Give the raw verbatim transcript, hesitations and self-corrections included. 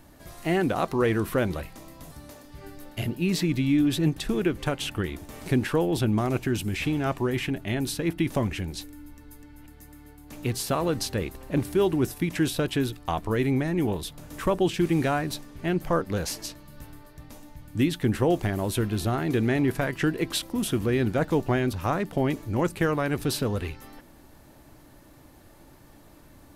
and operator-friendly. An easy-to-use, intuitive touchscreen controls and monitors machine operation and safety functions. It's solid-state and filled with features such as operating manuals, troubleshooting guides, and part lists. These control panels are designed and manufactured exclusively in Vecoplan's High Point, North Carolina facility.